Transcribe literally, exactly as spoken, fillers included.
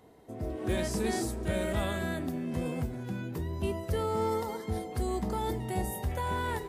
Desesperando y tú, tú contestar.